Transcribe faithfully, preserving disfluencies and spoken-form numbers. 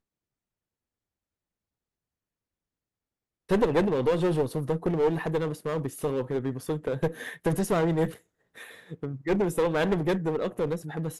تصدق بجد موضوع جورج وسوف ده كل ما اقول لحد إن انا بسمعه بيستغرب كده، بيبص لي، انت انت بتسمع مين يا ابني؟ بجد بيستغرب، مع ان بجد من اكتر الناس اللي بحب